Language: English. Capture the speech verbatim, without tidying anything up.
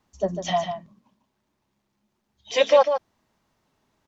than ten. To put